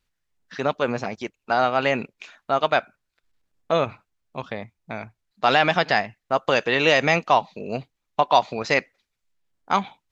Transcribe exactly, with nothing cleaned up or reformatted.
คือต้องเปิดเป็นภาษาอังกฤษแล้วเราก็เล่นเราก็แบบเออโอเคอ่าตอนแรกไม่เข้าใจเราเปิดไปเรื่อยๆแม่งกรอกหูพอกรอกหูเสร็จเอ้า